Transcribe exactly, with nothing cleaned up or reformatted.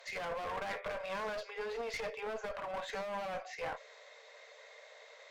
valorar i premiar les millors iniciatives de promoció del valencià.